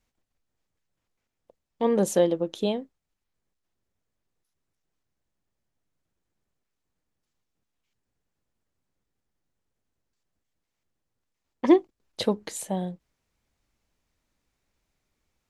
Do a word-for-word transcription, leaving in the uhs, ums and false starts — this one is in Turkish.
Onu da söyle bakayım. Çok güzel.